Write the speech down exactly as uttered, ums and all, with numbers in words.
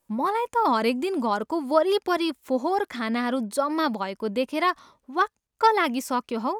मलाई त हरेक दिन घरको वरिपरि फोहोर खानाहरू जम्मा भएको देखेर वाक्क लागिसक्यो हौ।